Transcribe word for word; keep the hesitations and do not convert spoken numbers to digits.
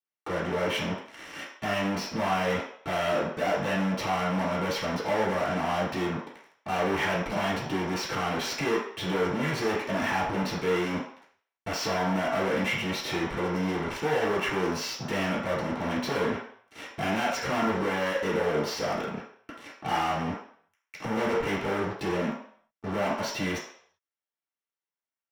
graduation. And my uh, at then time, one of my best friends, Oliver, and I did, uh, we had planned to do this kind of skit to do with music, and it happened to be a song that I got introduced to probably the year before, which was Damn It by Blink one eighty-two. And that's kind of where it all started. Um, a lot of people didn't want us to use